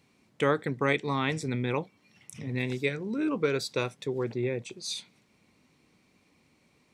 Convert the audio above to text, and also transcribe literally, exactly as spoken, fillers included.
dark and bright lines in the middle, and then you get a little bit of stuff toward the edges.